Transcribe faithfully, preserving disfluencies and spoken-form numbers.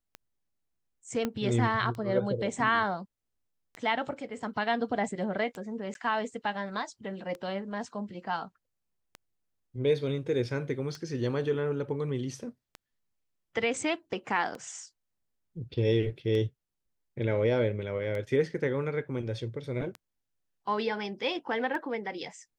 se empieza a poner muy pesado. Claro, porque te están pagando por hacer esos retos, entonces cada vez te pagan más, pero el reto es más complicado. ¿Ves? Bueno, interesante. ¿Cómo es que se llama? Yo la, la pongo en mi lista. trece pecados. Ok, ok. Me la voy a ver, me la voy a ver. ¿Quieres que te haga una recomendación personal? Obviamente, ¿cuál me recomendarías?